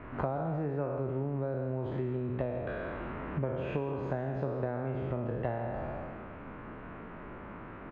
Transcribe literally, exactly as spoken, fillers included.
Cornices of the room were mostly intact, but showed signs of damage from the tap.